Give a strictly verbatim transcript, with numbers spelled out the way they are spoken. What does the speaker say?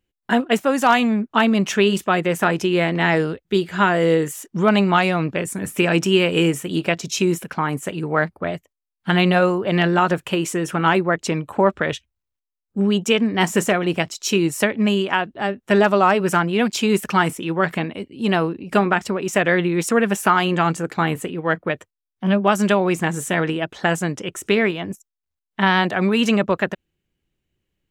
I, I suppose I'm I'm intrigued by this idea now because running my own business, the idea is that you get to choose the clients that you work with. And I know in a lot of cases when I worked in corporate, we didn't necessarily get to choose. Certainly at, at the level I was on, you don't choose the clients that you work in. You know, going back to what you said earlier, you're sort of assigned onto the clients that you work with. And it wasn't always necessarily a pleasant experience. And I'm reading a book at the